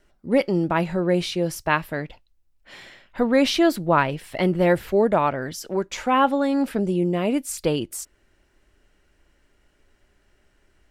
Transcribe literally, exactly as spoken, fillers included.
written by Horatio Spafford. Horatio's wife and their four daughters were traveling from the United States